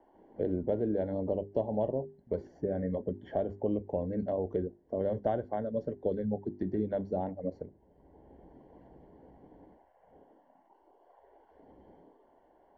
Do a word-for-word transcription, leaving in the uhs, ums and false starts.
البادل يعني انا جربتها مره، بس يعني ما كنتش عارف كل القوانين او كده. طب لو انت عارف عنها مثلا القوانين ممكن تديني نبذه عنها مثلا.